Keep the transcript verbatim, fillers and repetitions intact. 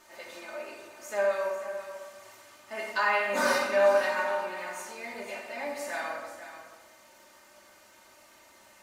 fifteen oh eight. So I know what I have to do next year to get there. So.